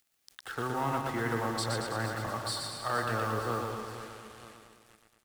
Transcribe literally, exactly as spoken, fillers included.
Kirwan appeared alongside Brian Cox, R. Del Revo,